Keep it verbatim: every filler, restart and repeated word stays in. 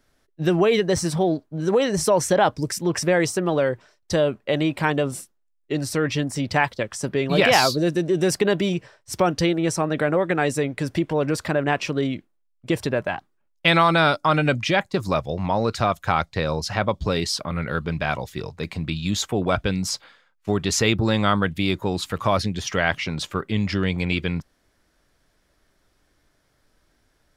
the way that this is whole, the way that this is all set up looks looks very similar to any kind of insurgency tactics of being like, yes. yeah, there's going to be spontaneous on the ground organizing because people are just kind of naturally gifted at that. And on a on an objective level, Molotov cocktails have a place on an urban battlefield. They can be useful weapons for disabling armored vehicles, for causing distractions, for injuring, and even